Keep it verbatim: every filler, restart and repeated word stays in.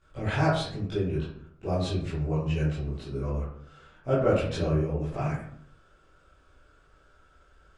Perhaps, he continued, glancing from one gentleman to the other, I'd better tell you all the fact.